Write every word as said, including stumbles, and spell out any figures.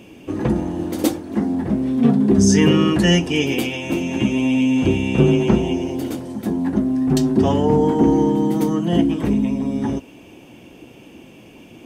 जिंदगी तो नहीं